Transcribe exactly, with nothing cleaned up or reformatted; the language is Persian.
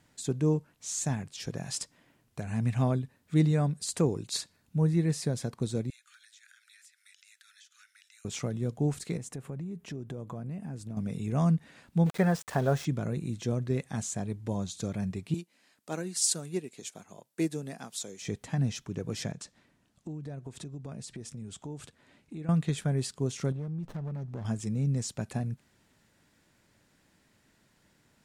بیست و دو سرد شده است. در همین حال ویلیام ستولز مدیر سیاستگذاری کالج امنیت ملی دانشگاه ملی استرالیا گفت که استفاده جداگانه از نام ایران ممکن است تلاشی برای ایجاد اثر بازدارندگی برای سایر کشورها بدون افزایش تنش بوده باشد. او در گفتگو با اس بی اس نیوز گفت ایران کشوری است که استرالیا می‌تواند با هزینه نسبتاً